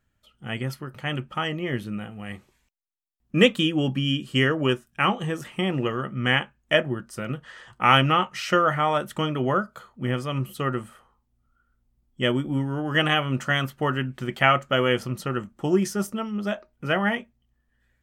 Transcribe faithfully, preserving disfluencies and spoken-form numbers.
I guess we're kind of pioneers in that way. Nicky will be here without his handler, Matt Edwardson. I'm not sure how that's going to work. We have some sort of... Yeah, we, we, we're going to have him transported to the couch by way of some sort of pulley system. Is that is that right?